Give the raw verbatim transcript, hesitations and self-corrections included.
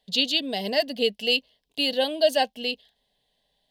जी जी मेहनत घेतली ती रंग जातली